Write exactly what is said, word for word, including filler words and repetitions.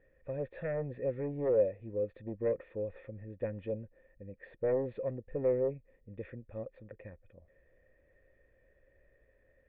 Five times every year he was to be brought forth from his dungeon and exposed on the pillory in different parts of the capital.